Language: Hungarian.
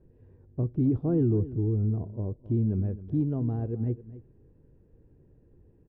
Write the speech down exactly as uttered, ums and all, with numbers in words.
aki hajlott volna a kín, mert Kína már meg